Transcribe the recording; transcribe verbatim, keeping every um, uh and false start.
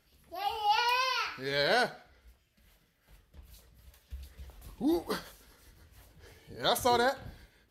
Yeah. Yeah. Ooh. Yeah, I saw that.